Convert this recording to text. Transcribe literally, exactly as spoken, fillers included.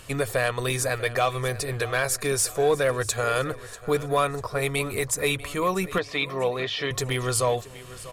in the families and the government in Damascus for their return, with one claiming it's a purely procedural issue to be resolved.